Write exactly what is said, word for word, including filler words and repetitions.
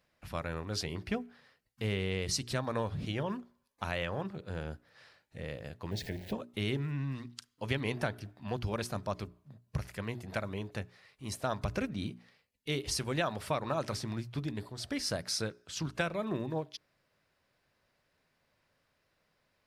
per fare un esempio, e si chiamano Aeon, Aeon eh, eh, come è scritto, e mh, ovviamente anche il motore è stampato praticamente interamente in stampa tre D. E se vogliamo fare un'altra similitudine con SpaceX, sul Terran uno